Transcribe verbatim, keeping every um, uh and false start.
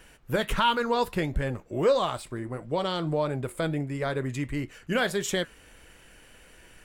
The Commonwealth Kingpin, Will Ospreay, went one-on-one in defending the I W G P United States Champion.